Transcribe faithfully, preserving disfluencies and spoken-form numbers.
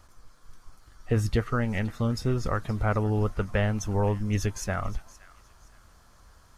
His differing influences are compatible with the band's world music sound.